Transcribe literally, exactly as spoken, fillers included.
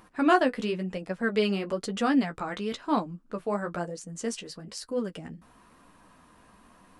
Her mother could even think of her being able to join their party at home before her brothers and sisters went to school again.